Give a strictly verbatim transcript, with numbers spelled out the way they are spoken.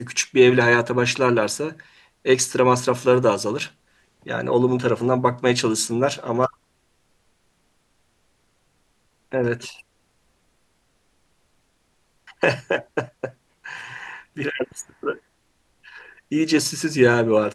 küçük bir evle hayata başlarlarsa ekstra masrafları da azalır. Yani olumlu tarafından bakmaya çalışsınlar ama evet. Biraz iyice süsüz ya abi o artık.